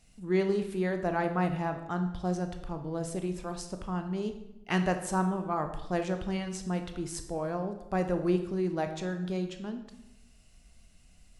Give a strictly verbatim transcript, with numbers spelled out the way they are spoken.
really feared that I might have unpleasant publicity thrust upon me, and that some of our pleasure plans might be spoiled by the weekly lecture engagement.